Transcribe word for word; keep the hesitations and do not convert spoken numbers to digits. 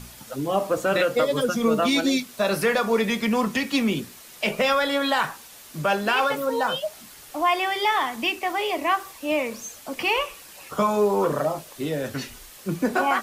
ما په سر د تاسو شروع کیږي تر زړه پورې دي کې نور ټکی می اے ولی الله بلا ولی الله ولی الله دې ته وایي رف هیرز اوکے او رف هیر